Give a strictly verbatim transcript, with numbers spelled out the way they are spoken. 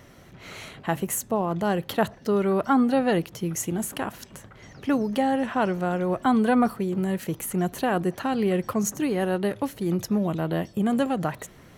Här fick spadar, krattor och andra verktyg sina skaft. Plogar, harvar och andra maskiner fick sina trädetaljer konstruerade och fint målade innan det var dags.